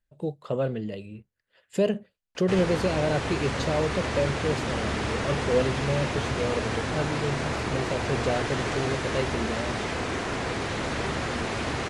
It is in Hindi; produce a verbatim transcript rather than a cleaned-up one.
आपको खबर मिल जाएगी। फिर छोटे-छोटे से अगर आपकी इच्छा हो तो पैम्पलेट्स बनवाइए और कॉलेज में या कुछ और में जितना भी जो मेरे हिसाब से ज़्यादातर बच्चों को पता ही चल जाएगा।